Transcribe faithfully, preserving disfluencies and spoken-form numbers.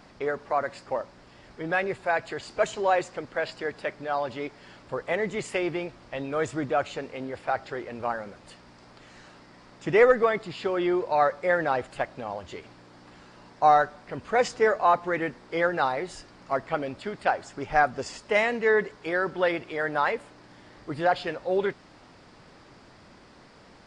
Air Products Corp. We manufacture specialized compressed air technology for energy saving and noise reduction in your factory environment. Today we're going to show you our air knife technology. Our compressed air operated air knives are come in two types. We have the standard air blade air knife, which is actually an older